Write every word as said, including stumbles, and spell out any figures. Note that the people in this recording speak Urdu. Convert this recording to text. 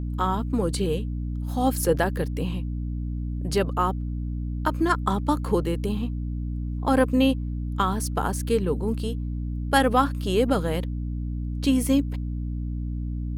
آپ مجھے خوفزدہ کرتے ہیں جب آپ اپنا آپا کھو دیتے ہیں اور اپنے آس پاس کے لوگوں کی پرواہ کیے بغیر چیزیں